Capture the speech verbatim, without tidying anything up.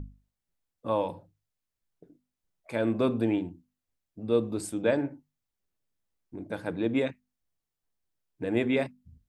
اه كان ضد مين؟ ضد السودان، منتخب ليبيا، ناميبيا،